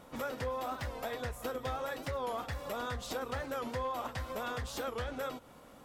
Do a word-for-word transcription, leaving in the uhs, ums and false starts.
بربوه ای لسر بالای تو بام شر نمبوه بام شر نم